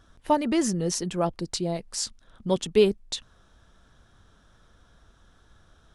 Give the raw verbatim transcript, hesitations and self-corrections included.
Funny business, interrupted T X. Not a bit.